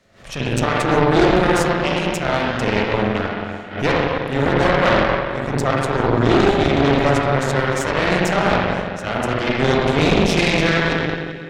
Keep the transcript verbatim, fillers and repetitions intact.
You can talk to a real person anytime, day or night. Yep, you heard that right. You can talk to a real human customer service at any time. Sounds like a real game changer.